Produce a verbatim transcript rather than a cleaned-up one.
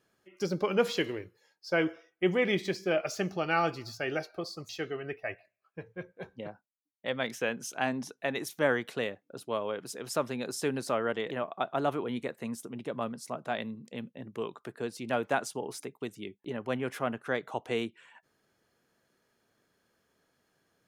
doesn't put enough sugar in. So it really is just a, a simple analogy to say, let's put some sugar in the cake. Yeah. It makes sense, and and it's very clear as well. It was it was something that as soon as I read it, you know, I, I love it when you get things that when you get moments like that in, in in a book, because you know that's what will stick with you. You know, when you're trying to create copy.